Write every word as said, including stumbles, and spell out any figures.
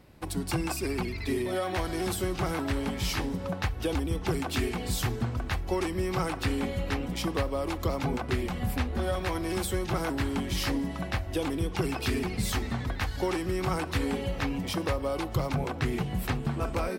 To say day, where money sweep my way, shoe. Jamini play Jesus. Kori mi ma je, shoe babaruka mo be. Where money sweep my way, shoe. Jamini play Jesus. Kori mi ma je, shoe babaruka mo be.